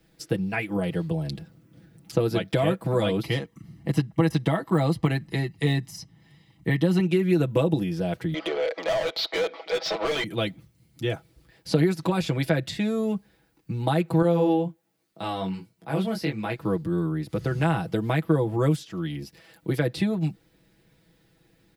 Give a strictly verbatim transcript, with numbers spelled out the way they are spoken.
It's the Night Rider blend. So it's like a dark kit, roast. Like it's a but it's a dark roast, but it, it it's it doesn't give you the bubblies after you do it. No, it's good. It's really like yeah. So here's the question: we've had two micro. Um, I always want to say micro breweries, but they're not. They're micro roasteries. We've had two